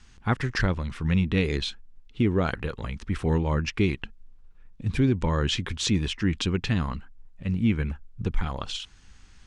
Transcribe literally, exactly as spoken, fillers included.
After traveling for many days, he arrived at length before a large gate, and through the bars he could see the streets of a town, and even the palace.